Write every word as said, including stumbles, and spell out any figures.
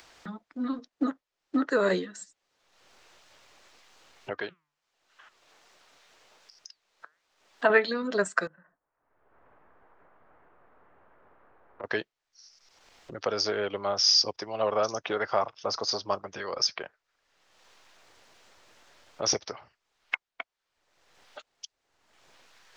No, no, no, no te vayas. Ok. Arreglemos las cosas. Ok. Me parece lo más óptimo, la verdad. No quiero dejar las cosas mal contigo, así que acepto.